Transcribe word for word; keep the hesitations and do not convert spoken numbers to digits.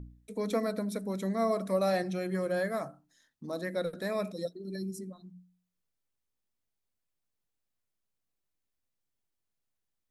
पूछो, मैं तुमसे पूछूंगा और थोड़ा एंजॉय भी हो रहेगा। मजे करते हैं और तैयारी हो जाएगी इसी बहाने।